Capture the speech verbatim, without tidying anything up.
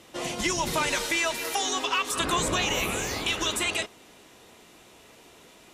You will find a field full of obstacles waiting. It will take a